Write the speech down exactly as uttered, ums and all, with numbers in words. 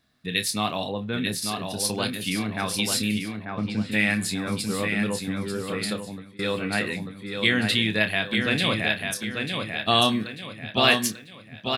That it's not all of them. It's, it's not it's all a select of few, and how he's seen Clemson fans, you know, throw up the middle finger, throw stuff on the field, and I guarantee you that happens. I know it happens. I know it happens. Um, but but